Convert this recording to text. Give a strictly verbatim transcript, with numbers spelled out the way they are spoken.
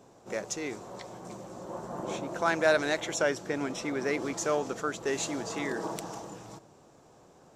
that too. She climbed out of an exercise pen when she was eight weeks old the first day she was here.